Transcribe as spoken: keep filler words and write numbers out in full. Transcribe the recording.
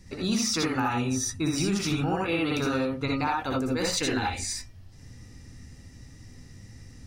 The eastern ice is usually more irregular than that of the western ice.